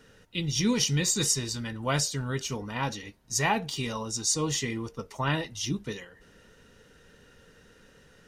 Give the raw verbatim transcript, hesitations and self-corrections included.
In Jewish mysticism and Western ritual magic, Zadkiel is associated with the planet Jupiter.